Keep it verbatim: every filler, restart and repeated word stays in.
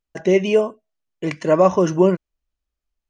tedio, el trabajo es buen